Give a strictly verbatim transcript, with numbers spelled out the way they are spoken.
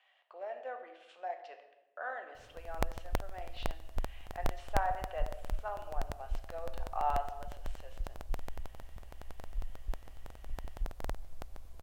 Glenda reflected earnestly on this information and decided that someone must go to Ozma's assistance.